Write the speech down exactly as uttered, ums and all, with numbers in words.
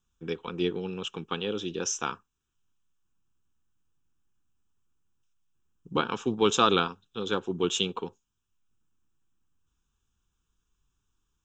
de Juan Diego unos compañeros y ya está. Bueno, fútbol sala, o sea, fútbol cinco.